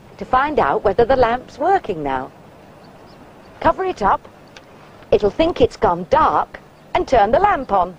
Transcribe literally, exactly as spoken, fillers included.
to find out whether the lamp's working now. Cover it up. It'll think it's gone dark and turn the lamp on.